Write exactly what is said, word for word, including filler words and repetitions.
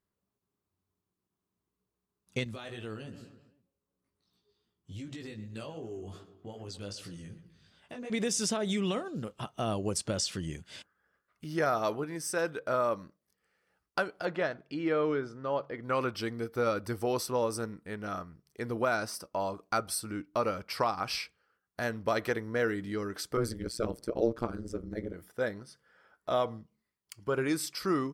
invited her in. You didn't know what was best for you. And maybe this is how you learned uh, what's best for you. Yeah, when you said, um, I, again, E O is not acknowledging that the divorce laws in in um in the West are absolute utter trash, and by getting married, you're exposing yourself to all kinds of negative things. Um, but it is true